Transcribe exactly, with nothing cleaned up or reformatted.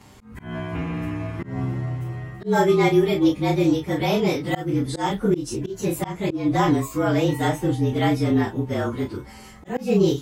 Novinari Urednik nedeljnika Vreme Dragoljub Žarković biće sahranjen danas u aleji zaslužnih građana u Beogradu. Rođen je